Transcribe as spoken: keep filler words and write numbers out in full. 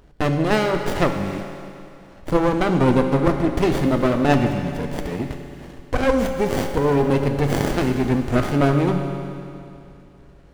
And now tell me, to remember that the reputation of our magazines at stake, does this story make a decided impression on you?